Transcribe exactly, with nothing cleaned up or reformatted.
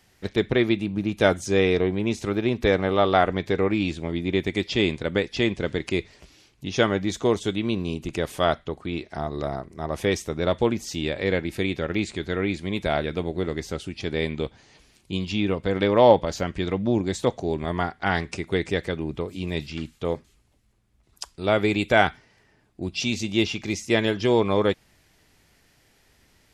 Prevedibilità zero, il ministro dell'interno e l'allarme terrorismo. Vi direte che c'entra? Beh, c'entra perché diciamo il discorso di Minniti che ha fatto qui alla, alla festa della polizia era riferito al rischio terrorismo in Italia dopo quello che sta succedendo in giro per l'Europa, San Pietroburgo e Stoccolma, ma anche quel che è accaduto in Egitto. La Verità, uccisi dieci cristiani al giorno, ora